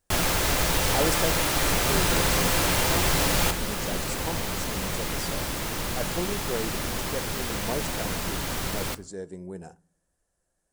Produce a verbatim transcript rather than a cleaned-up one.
I was taking I fully agree that we should get to the most talented, most deserving winner.